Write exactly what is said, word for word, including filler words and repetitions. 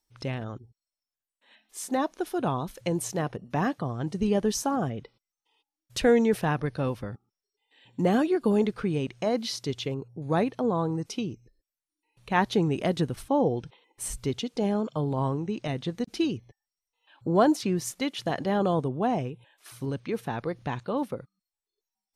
down. Snap the foot off and snap it back on to the other side. Turn your fabric over. Now you're going to create edge stitching right along the teeth. Catching the edge of the fold, stitch it down along the edge of the teeth. Once you stitch that down all the way, flip your fabric back over.